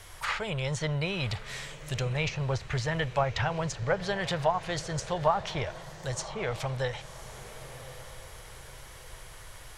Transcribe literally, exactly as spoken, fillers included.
Ukrainians in need. The donation was presented by Taiwan's representative office in Slovakia. Let's hear from the